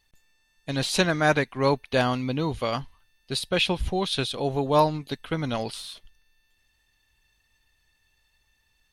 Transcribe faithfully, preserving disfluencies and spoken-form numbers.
In a cinematic rope-down maneuver, the Special Forces overwhelm the criminals.